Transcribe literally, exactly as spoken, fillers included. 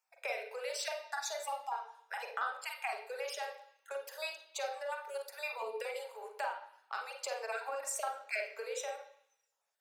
calculation अशें जाता आनी आमचें कॅल्क्युलेशन पृथ्वी चंद्र पृथ्वी भोंवतणी घुंवता आमी चंद्रा वयर सावन कॅल्क्युलेशन